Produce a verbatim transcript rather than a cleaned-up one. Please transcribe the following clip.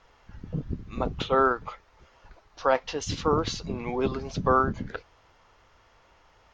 McClurg practiced first in Williamsburg.